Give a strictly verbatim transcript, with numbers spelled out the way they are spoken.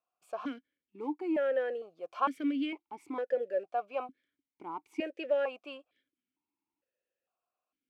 सः लोकयानानि यथासमये अस्माकं गन्तव्यं प्राप्स्यन्ति वा इति